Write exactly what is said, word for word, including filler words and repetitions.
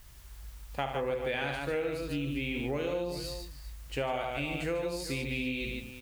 Topper with the Astros, D B Royals, Jaw Angels, C B